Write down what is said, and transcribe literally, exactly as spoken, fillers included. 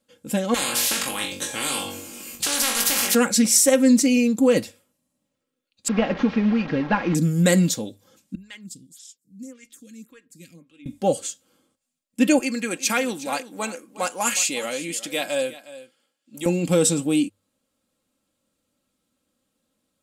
and think, oh, fucking hell. They're actually seventeen quid to get a Cuffing Weekly. That is mental. Mental. Nearly twenty quid to get on a bloody bus. They don't even do a child, like, when, like last year, I used to get a young person's week.